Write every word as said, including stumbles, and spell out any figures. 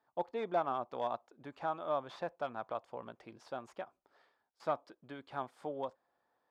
Och det är bland annat då att du kan översätta den här plattformen till svenska. Så att du kan få